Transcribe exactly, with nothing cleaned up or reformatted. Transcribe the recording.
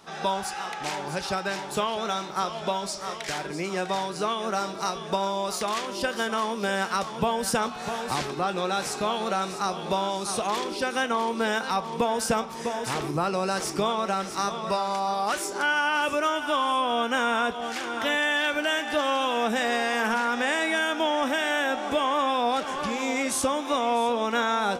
عباس ماه شب تارم عباس در نی بازارم عباس عاشق نام عباسم اول الاسکارم عباس عاشق نام عباسم اول الاسکارم عباس ابروانت قبلگاه همه محبان گیسوانت